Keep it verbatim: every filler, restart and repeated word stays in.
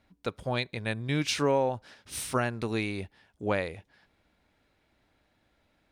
the point in a neutral, friendly way.